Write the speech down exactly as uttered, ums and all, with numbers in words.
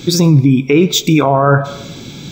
Using the H D R